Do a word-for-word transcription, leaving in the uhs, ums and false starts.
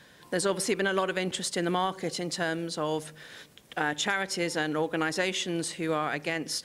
There's obviously been a lot of interest in the market in terms of uh, charities and organisations who are against